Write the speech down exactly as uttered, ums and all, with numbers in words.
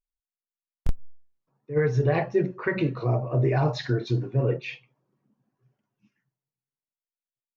There is an active cricket club on the outskirts of the village.